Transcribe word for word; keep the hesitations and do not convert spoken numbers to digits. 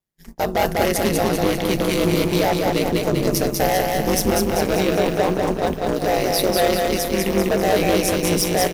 अब बात करें इसकी लॉन्च डेट की, तो ये भी आपको देखने को मिल सकता है इस मंथ अगर ये लॉकडाउन हो जाए। सो गाइस इस वीडियो में बताई गई सभी